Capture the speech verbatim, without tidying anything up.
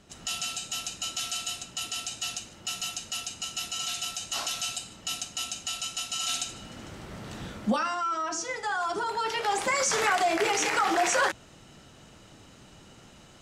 哇，是的，透过这个三十秒的影片，先跟我们说。